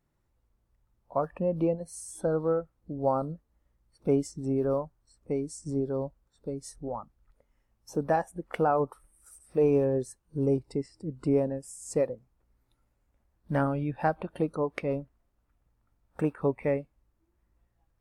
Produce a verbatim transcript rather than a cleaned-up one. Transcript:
alternate D N S server one space zero space zero space one. So that's the Cloudflare's latest D N S setting. Now you have to click OK, click OK,